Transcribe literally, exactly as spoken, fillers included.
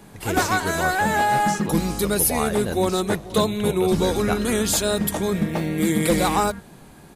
كنت بسيبك وانا مطمن وبقول مش هتخني.